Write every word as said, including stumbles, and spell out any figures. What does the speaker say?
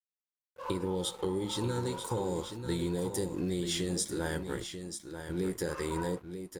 It was originally called the United Nations Library. Later, the United